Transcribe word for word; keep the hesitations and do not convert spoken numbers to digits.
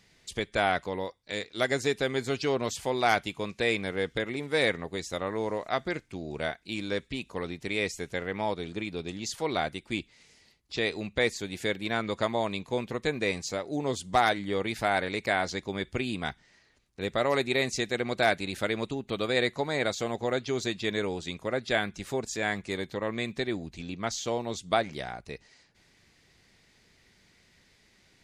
spettacolo. Eh, la Gazzetta del Mezzogiorno, sfollati container per l'inverno, questa è la loro apertura. Il Piccolo di Trieste, terremoto, il grido degli sfollati. Qui c'è un pezzo di Ferdinando Camon in controtendenza, uno sbaglio rifare le case come prima. Le parole di Renzi ai terremotati, rifaremo tutto dov'era e com'era, sono coraggiose e generose, incoraggianti, forse anche elettoralmente utili, ma sono sbagliate.